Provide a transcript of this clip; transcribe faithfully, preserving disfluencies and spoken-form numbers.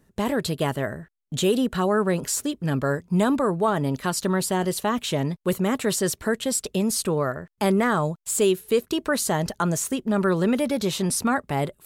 better together. J D Power ranks Sleep Number number one in customer satisfaction with mattresses purchased in-store. And now, save fifty percent on the Sleep Number Limited Edition Smart Bed